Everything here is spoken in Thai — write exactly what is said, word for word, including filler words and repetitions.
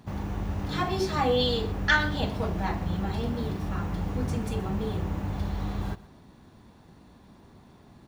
ถ้าพี่ชัยอ้างเหตุผลแบบนี้มาให้มีนฟังพูดจริงๆว่ามีน